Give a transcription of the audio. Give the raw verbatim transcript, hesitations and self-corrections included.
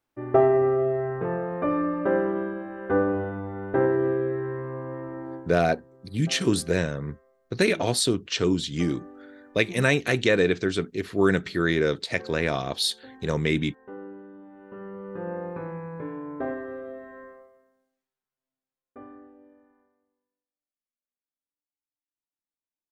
That you chose them, but they also chose you. Like, and I, I get it. If there's a, if we're in a period of tech layoffs, you know, maybe.